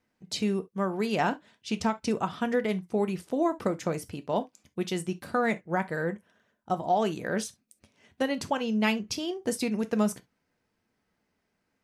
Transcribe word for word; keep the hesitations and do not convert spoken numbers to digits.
to Maria, she talked to one hundred forty-four pro-choice people, which is the current record of all years. Then in twenty nineteen, the student with the most